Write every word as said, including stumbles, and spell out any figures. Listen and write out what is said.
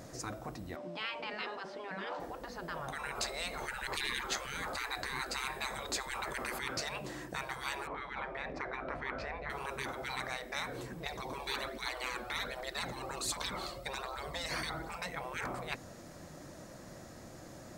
sa quotidien jande lamba suñu lam wota sa dama kono tigi ko wonno kire juma jande ta jande holti wonno ko tafatin ande wayno wala ben taga tafatin e wonno de ko balla gayda den ko ko mbede ko nyaata be mi da ko don suka ina no mbi hakkunde e martu